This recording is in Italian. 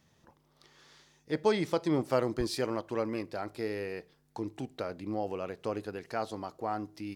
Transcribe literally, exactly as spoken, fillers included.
E poi fatemi fare un pensiero naturalmente anche con tutta di nuovo la retorica del caso, ma quanti